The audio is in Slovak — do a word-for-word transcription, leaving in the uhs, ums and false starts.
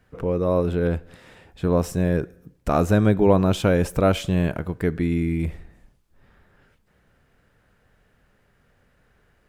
Povedal, že, že vlastne tá zemegula naša je strašne ako keby